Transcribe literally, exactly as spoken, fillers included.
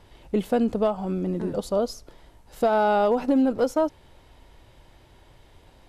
الفن تبعهم من القصص. فواحدة من القصص